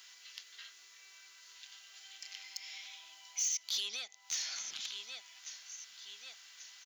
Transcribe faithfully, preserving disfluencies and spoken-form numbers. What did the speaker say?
Скелет, скелет, скелет.